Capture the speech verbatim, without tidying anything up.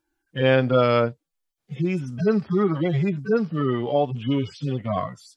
And uh, he's been through the he's been through all the Jewish synagogues.